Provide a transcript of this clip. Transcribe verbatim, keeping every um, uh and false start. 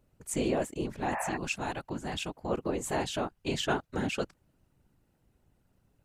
célja az inflációs várakozások horgonyzása és a másod